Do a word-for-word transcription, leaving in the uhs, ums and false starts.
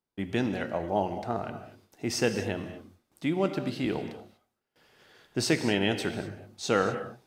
He'd been there a long time. He said to him, "Do you want to be healed?" The sick man answered him, "Sir,